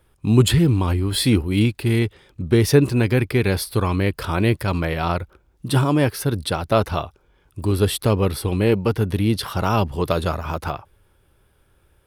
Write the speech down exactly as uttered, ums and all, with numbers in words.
मुझे मायूसी हुई कि बेसेंट नगर के रेस्तरां में खाने का मेयार, जहां मैं अक्सर जाता था, गुज़श्ता बरसों में बतदरीज खराब होता जा रहा था।